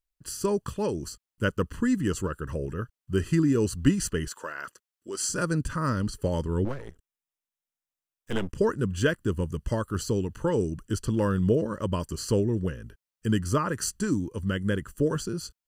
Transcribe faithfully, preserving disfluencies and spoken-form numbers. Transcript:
so close that the previous record holder, the Helios B spacecraft, was seven times farther away. An important objective of the Parker Solar Probe is to learn more about the solar wind, an exotic stew of magnetic forces,